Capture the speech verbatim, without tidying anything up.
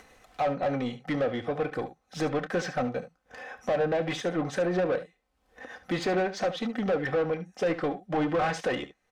आं आंनि बिमा बिफाफोरखौ जोबोद गोसोखांदों मानोना बिसोर रुंसारि जाबाय। बिसोरो साबसिन बिमा बिफामोन जायखौ बयबो हास्थायो।